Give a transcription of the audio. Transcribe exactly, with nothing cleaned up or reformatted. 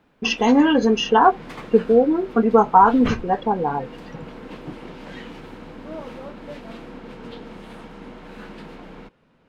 Die Stängel sind schlaff, gebogen und überragen die Blätter leicht.